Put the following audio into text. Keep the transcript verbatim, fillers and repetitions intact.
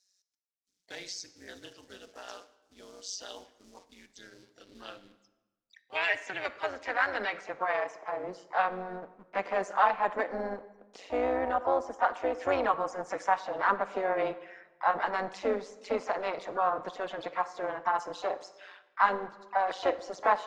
basically a little bit about yourself and what you do at the moment. Well, it's sort of a positive and a negative way, I suppose, um, because I had written two novels, is that true? Three novels in succession, Amber Fury, um, and then two, two set in the ancient world, The Children of Jocasta and A Thousand Ships. And uh, ships especially